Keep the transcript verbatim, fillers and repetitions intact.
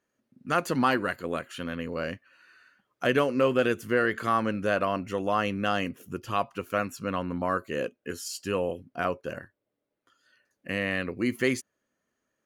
Not to my recollection, anyway. I don't know that it's very common that on July ninth, the top defenseman on the market is still out there. And we faced